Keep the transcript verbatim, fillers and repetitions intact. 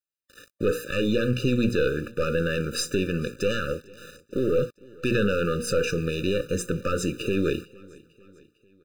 with a young Kiwi dude by the name of Stephen McDowell, or better known on social media as the Buzzy Kiwi.